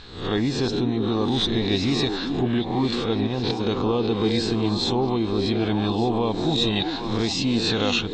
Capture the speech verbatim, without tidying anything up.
В правительственной белорусской газете публикуют фрагмент доклада Бориса Немцова и Владимира Милова о Путине. В России тираж